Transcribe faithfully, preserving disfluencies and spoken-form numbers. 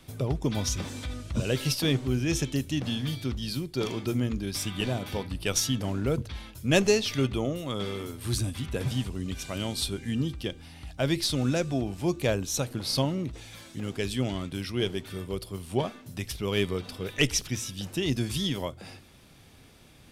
Par où commencer ? La question est posée cet été du huit au dix août au domaine de Séguéla à Porte du Quercy dans le Lot. Nadège Ledon euh, vous invite à vivre une expérience unique avec son labo vocal Circle Song. Une occasion hein, de jouer avec votre voix, d'explorer votre expressivité et de vivre